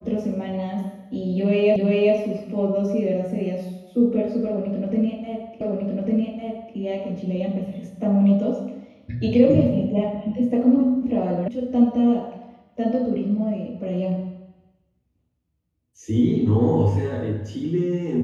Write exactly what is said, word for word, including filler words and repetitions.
cuatro semanas y yo veía, yo veía sus fotos y de verdad se veía súper, súper bonito. No tenía, bonito, no tenía idea que en Chile había paisajes tan bonitos y creo que definitivamente está como infravalorado. Mucho tanta, tanto turismo de por allá. Sí, no, o sea, en Chile